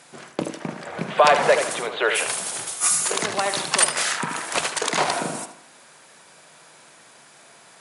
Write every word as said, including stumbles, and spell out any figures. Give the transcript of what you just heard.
Five seconds to insertion. This is wire control.